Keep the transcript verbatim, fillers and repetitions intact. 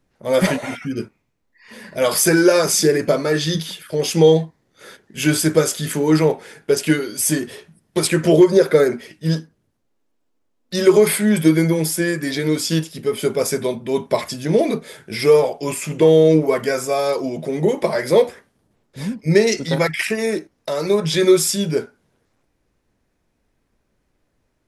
en Afrique du Sud. Alors celle-là, si elle est pas magique, franchement, je sais pas ce qu'il faut aux gens. Parce que c'est, parce que pour revenir quand même, il, il refuse de dénoncer des génocides qui peuvent se passer dans d'autres parties du monde, genre au Soudan ou à Gaza ou au Congo par exemple, Mhm. mais Tout il à va fait. créer un autre génocide